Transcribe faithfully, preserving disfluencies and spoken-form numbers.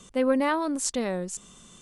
They were now on the stairs.